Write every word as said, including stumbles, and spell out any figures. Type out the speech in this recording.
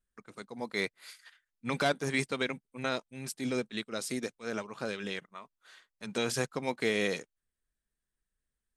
porque fue como que nunca antes visto ver un, una- un estilo de película así después de La Bruja de Blair, ¿no? Entonces es como que